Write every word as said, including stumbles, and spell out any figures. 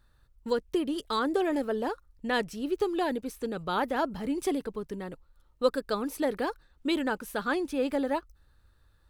ఒత్తిడి, ఆందోళన వల్ల నా జీవితంలో అనిపిస్తున్న బాధ భరించలేకపోతున్నాను. ఒక కౌన్సిలర్గా మీరు నాకు సహాయం చేయగలరా?